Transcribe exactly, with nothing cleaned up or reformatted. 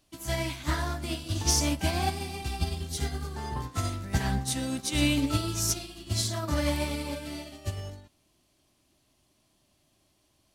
最好的献给主，让主居你心首位。